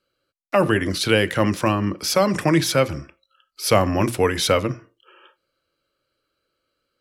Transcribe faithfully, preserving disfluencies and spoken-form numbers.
Our readings today come from Psalm twenty-seven, Psalm one forty-seven,